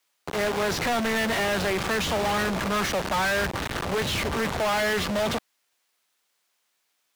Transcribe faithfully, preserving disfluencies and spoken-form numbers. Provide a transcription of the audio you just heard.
It was come in as a first alarm commercial fire, which requires multiple